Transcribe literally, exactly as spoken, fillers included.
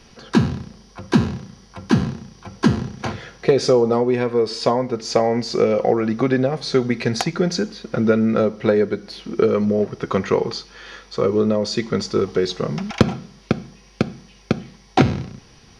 Okay, so now we have a sound that sounds uh, already good enough, so we can sequence it and then uh, play a bit uh, more with the controls. So I will now sequence the bass drum.